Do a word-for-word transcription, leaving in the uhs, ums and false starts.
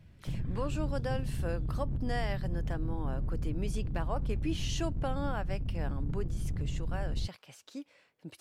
Bonjour Rodolphe, Graupner notamment côté musique baroque et puis Chopin avec un beau disque Shura Cherkassky, une petite